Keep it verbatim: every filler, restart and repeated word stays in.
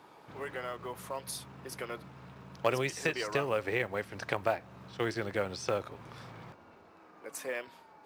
We're gonna go front. He's gonna... Why don't we sit still over here and wait for him to come back? So he's gonna go in a circle. Let's hit him.